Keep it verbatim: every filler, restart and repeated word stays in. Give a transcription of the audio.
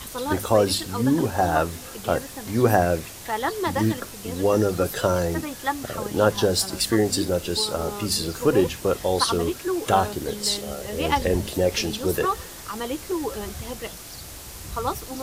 because you have uh, you have unique, one of a kind, uh, not just experiences, not just uh, pieces of footage, but also documents uh, and, and connections with it.